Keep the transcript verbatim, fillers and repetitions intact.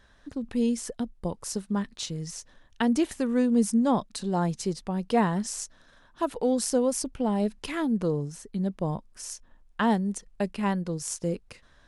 Piece a box of matches, and if the room is not lighted by gas, have also a supply of candles in a box and a candlestick.